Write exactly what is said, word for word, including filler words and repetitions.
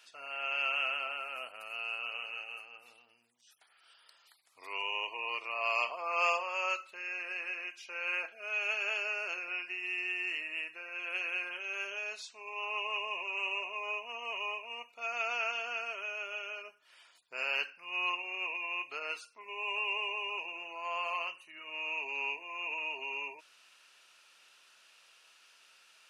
stands. Rorate celi de super, et nubes pluant ius.